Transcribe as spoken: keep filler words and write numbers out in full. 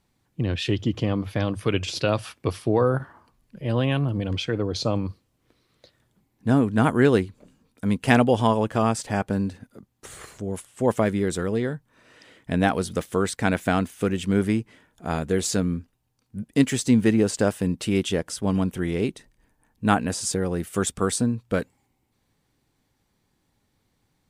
you know, shaky cam found footage stuff before Alien? I mean, I'm sure there were some. No, not really. I mean, Cannibal Holocaust happened four, four or five years earlier, and that was the first kind of found footage movie. Uh, there's some interesting video stuff in T H X eleven thirty-eight, not necessarily first person, but